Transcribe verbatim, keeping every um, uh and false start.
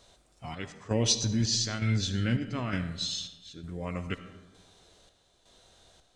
I've crossed these sands many times, said one of them.